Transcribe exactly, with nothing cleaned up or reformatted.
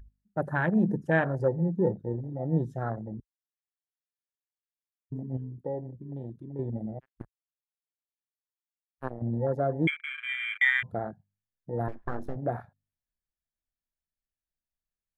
Pad Thái thì thực ra nó giống như kiểu cái món mì xào của mình. Ừm, tôm cái mì cái mì mà nó hàn theo gia vị và lá xả xong đảo.